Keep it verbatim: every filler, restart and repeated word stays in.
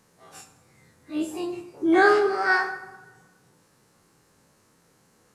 I think no more.